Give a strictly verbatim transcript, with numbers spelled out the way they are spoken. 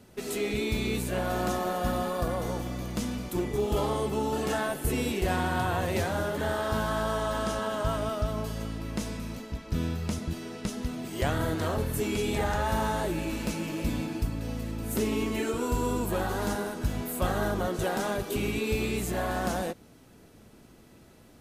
Tuku ambulasi ayana Yana tiai Sinuva Fama jakiza